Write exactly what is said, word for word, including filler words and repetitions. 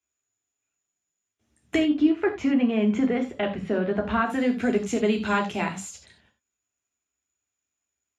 Thank you for tuning in to this episode of the Positive Productivity Podcast.